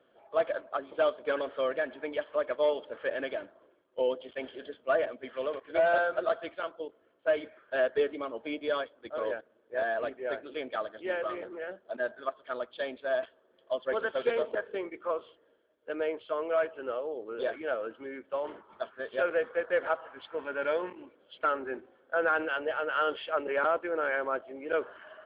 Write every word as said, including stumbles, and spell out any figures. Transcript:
like as yourselves are going on tour again, do you think you have to like evolve to fit in again, or do you think you just play it and people love it? Because um, like the example, say uh, Beardy Man or B D I, they call oh, yeah. Yeah, uh, like the, Liam Gallagher's yeah, Liam, yeah. and they've had to kind of like change their alteration. Well, they've changed that thing because the main songwriter now, yeah. you know, has moved on. That's it, yeah. So they've, they've had to discover their own standing, and and and and, and, and they are doing, I imagine, you know.